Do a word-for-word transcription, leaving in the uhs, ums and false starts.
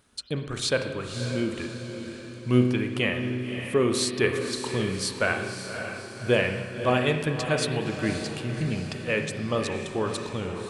Imperceptibly, he moved it, moved it again, froze stiff as Clune's spat. Then, by infinitesimal degrees, continued to edge the muzzle towards Clune.